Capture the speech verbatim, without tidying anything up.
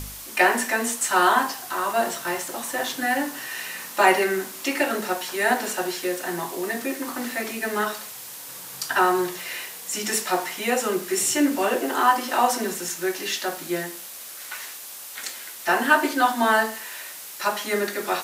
ganz, ganz zart, aber es reißt auch sehr schnell. Bei dem dickeren Papier, das habe ich hier jetzt einmal ohne Blütenkonfetti gemacht, ähm, sieht das Papier so ein bisschen wolkenartig aus und es ist wirklich stabil. Dann habe ich nochmal Papier mitgebracht,